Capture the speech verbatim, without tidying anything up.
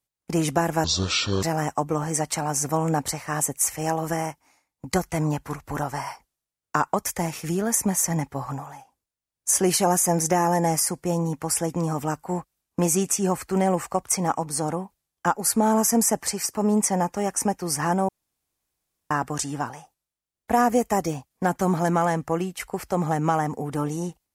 Když barva želé oblohy začala zvolna přecházet z fialové do temně purpurové. A od té chvíle jsme se nepohnuli. Slyšela jsem vzdálené supění posledního vlaku, mizícího v tunelu v kopci na obzoru, a usmála jsem se při vzpomínce na to, jak jsme tu s Hanou tábořívali. Právě tady, na tomhle malém políčku, v tomhle malém údolí,